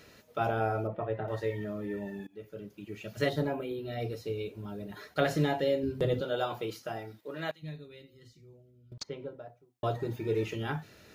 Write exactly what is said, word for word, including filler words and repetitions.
para mapakita ko sa inyo yung different features niya. Pasensya na maingay kasi umaga na. Kalasin natin, ganito na lang FaceTime. Una natin gagawin is yung single bathroom mod configuration niya.